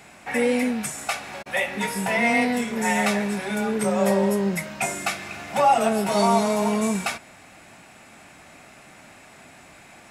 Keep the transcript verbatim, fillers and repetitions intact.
Then you said you had to go. What's wrong?